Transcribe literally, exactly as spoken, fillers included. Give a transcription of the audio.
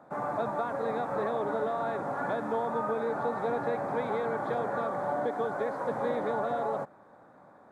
And battling up the hill to the line, and Norman Williamson's going to take three here at Cheltenham, because this is the Clevehill Hurdle.